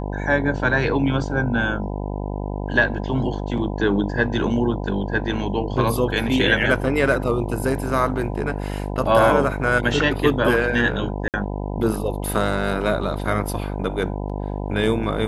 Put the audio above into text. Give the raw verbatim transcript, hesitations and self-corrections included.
حاجه، فلاقي امي مثلا آه، لا بتلوم اختي وت... وتهدي الامور وت... وتهدي الموضوع وخلاص بالظبط، وكأن في شيء لم عيلة يكن. تانية لا، طب انت ازاي تزعل بنتنا؟ طب تعالى ده اه احنا مشاكل بناخد. بقى وخناق وبتاع. بالظبط، فلا لا فعلا صح ده بجد. ان يوم